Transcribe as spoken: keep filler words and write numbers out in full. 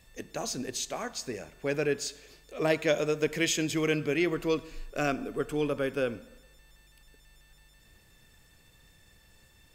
It doesn't. It starts there. Whether it's like uh, the, the Christians who were in Berea, we're told, um, we're told about the